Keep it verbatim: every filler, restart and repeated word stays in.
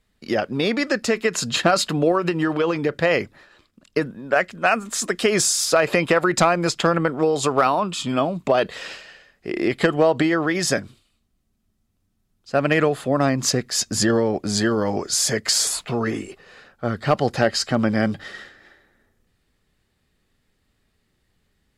Yeah, maybe the ticket's just more than you're willing to pay. It, that, that's the case, I think, every time this tournament rolls around, you know, but it could well be a reason. seven eight zero, four nine six, zero zero six three. A couple texts coming in.